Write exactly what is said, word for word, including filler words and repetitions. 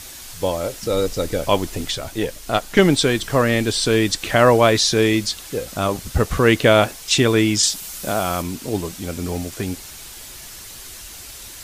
buy it, so that's okay. I would think so. Yeah. Uh, cumin seeds, coriander seeds, caraway seeds, yeah. uh, paprika, chilies, um, all the you know the normal thing.